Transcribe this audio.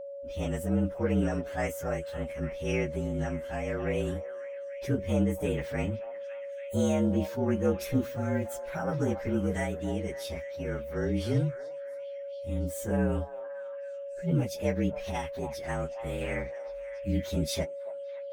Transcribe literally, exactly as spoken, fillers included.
Pandas, I'm importing NumPy so I can compare the NumPy array to a Pandas data frame. And before we go too far, it's probably a pretty good idea to check your version. And so, pretty much every package out there, you can check